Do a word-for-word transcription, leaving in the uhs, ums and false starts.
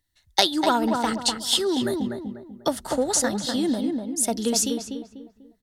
You are in fact human. Of course I'm human, said Lucy.